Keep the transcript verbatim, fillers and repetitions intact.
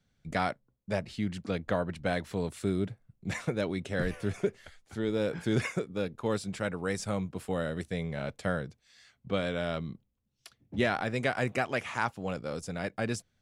got that huge like garbage bag full of food that we carried through the, through the through the, the course and tried to race home before everything uh, turned. But um, yeah, I think I, I got like half of one of those, and I I just